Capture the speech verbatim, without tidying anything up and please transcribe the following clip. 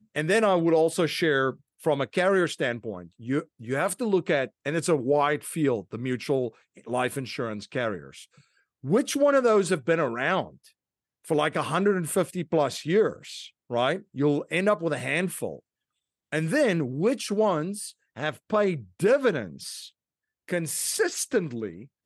And then I would also share from a carrier standpoint, you, you have to look at, and it's a wide field, the mutual life insurance carriers. Which one of those have been around for like one hundred fifty plus years, right? You'll end up with a handful. And then which ones have paid dividends consistently